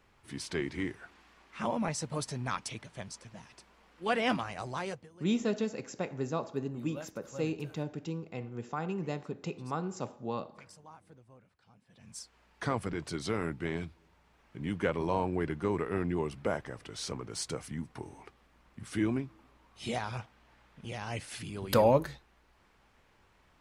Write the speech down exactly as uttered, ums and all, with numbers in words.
if you stayed here. How am I supposed to not take offense to that? What am I, a liability? Researchers expect results within weeks, but say interpreting and refining them could take months of work. Thanks a lot for the vote of confidence. Confidence is earned, Ben. And you've got a long way to go to earn yours back after some of the stuff you've pulled. You feel me? Yeah. Yeah, I feel you. Dog?